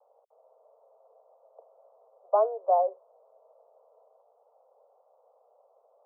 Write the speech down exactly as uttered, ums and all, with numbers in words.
Бандай.